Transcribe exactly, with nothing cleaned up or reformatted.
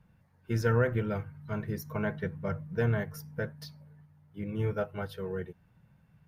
He's a regular and he's connected, but then I expect you knew that much already.